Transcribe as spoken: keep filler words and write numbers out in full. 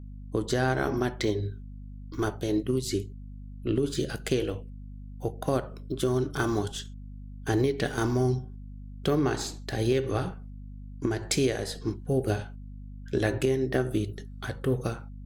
Ojara Martin Mapinduzi, Lucy Akelo, Okot John Amos, Anita Among, Thomas Tayeba, Matthias Mpuga, Lagen David Atuka,